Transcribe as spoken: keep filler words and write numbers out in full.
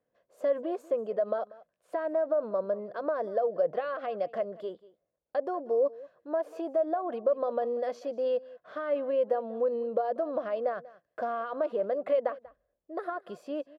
ꯁꯔꯚꯤꯁꯁꯤꯡꯒꯤꯗꯃꯛ ꯆꯥꯅꯕ ꯃꯃꯜ ꯑꯃ ꯂꯧꯒꯗ꯭ꯔꯥ ꯍꯥꯏꯅ ꯈꯟꯈꯤ꯫ ꯑꯗꯨꯕꯨ ꯃꯁꯤꯗ ꯂꯧꯔꯤꯕ ꯃꯃꯜ ꯑꯁꯤꯗꯤ ꯍꯥꯏꯋꯦꯗ ꯃꯨꯟꯕ ꯑꯗꯨꯝ ꯍꯥꯏꯅ ꯀꯥ ꯑꯃ ꯍꯦꯟꯃꯟꯈ꯭ꯔꯦꯗ꯫ ꯅꯍꯥꯛꯀꯤꯁꯤ